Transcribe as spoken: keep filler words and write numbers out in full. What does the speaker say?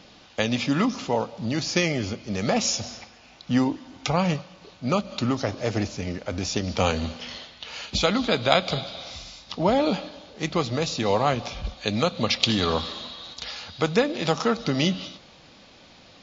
And if you look for new things in a mess, you try not to look at everything at the same time. So I looked at that. Well, it was messy, all right, and not much clearer. But then it occurred to me,